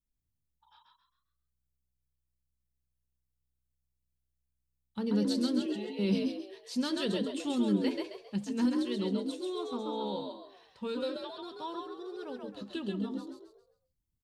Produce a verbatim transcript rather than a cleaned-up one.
아니, 나 지난주에, 지난주에 너무 추웠는데? 나 지난주에 너무 추워서 덜덜 떠느, 떨어 떠느라고 밖을 못 나갔어.